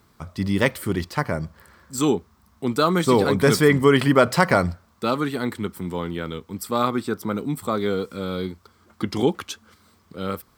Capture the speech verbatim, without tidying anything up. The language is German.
die direkt für dich tackern. So, und da möchte so, ich anknüpfen. Und deswegen würde ich lieber tackern. Da würde ich anknüpfen wollen, Janne. Und zwar habe ich jetzt meine Umfrage äh, gedruckt. Äh,